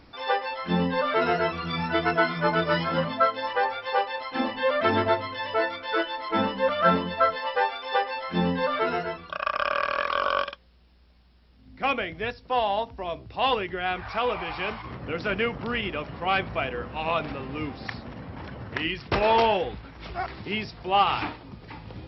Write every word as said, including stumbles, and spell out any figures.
Coming this fall from Polygram Television, there's a new breed of crime fighter on the loose. He's bold. He's fly.